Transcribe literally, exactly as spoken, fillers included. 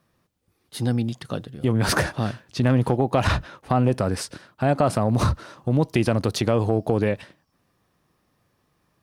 ちなみにって書いてあるよ。読みますか、はい、ちなみにここからファンレターです。早川さん思、思っていたのと違う方向で